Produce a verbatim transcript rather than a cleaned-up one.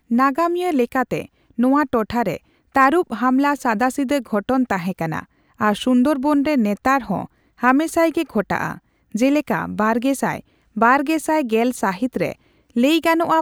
ᱱᱟᱜᱟᱢᱤᱭᱟᱹ ᱞᱮᱠᱟᱛᱮ ᱱᱚᱣᱟ ᱴᱚᱴᱷᱟᱨᱮ ᱛᱟᱨᱩᱵᱽ ᱦᱟᱢᱞᱟ ᱥᱟᱫᱟᱥᱤᱫᱟᱹ ᱜᱷᱚᱴᱚᱱ ᱛᱟᱦᱮᱸ ᱠᱟᱱᱟ ᱟᱨ ᱥᱩᱱᱫᱚᱨᱵᱚᱱ ᱨᱮ ᱱᱮᱛᱟᱨ ᱦᱚᱸ ᱦᱟᱢᱮᱥᱟᱭ ᱜᱮ ᱜᱷᱚᱴᱟᱜᱼᱟ, ᱡᱮᱞᱮᱠᱟ ᱵᱟᱨᱜᱮᱥᱟᱭ ᱼᱵᱟᱨᱜᱮᱥᱟᱭ ᱜᱮᱞ ᱥᱟᱹᱦᱤᱛ ᱨᱮ ᱞᱟᱹᱭ ᱜᱟᱱᱚᱜᱼᱟ